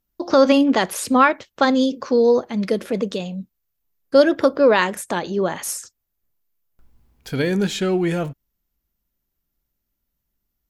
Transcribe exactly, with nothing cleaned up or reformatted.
Clothing that's smart, funny, cool, and good for the game. Go to poker rags dot U S. Today in the show we have